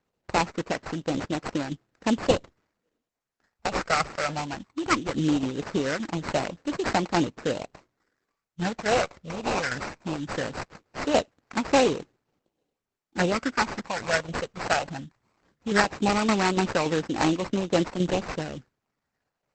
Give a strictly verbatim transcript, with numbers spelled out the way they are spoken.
Class protection bench next to him. Come sit. I scoff for a moment. You don't get meteors here, I say. This is some kind of trick. No trick. Meteors, he insists. Sit. I say it. I walk across the courtyard and sit beside him. He wraps one arm around my shoulders and angles me against him just so.